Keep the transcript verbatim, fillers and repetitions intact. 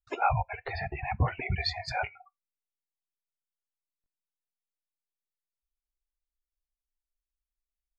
Clavo en el que se tiene por libre sin serlo.